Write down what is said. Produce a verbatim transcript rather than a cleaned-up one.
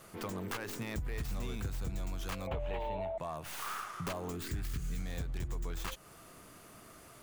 Тоном краснее плесни. Новый косы, в нем уже много плесени. Пав, балую с лист, имею три побольше.